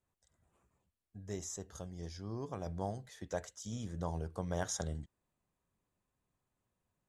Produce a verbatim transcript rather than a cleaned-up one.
Dès ses premiers jours, la banque fut active dans le commerce à l'industrie.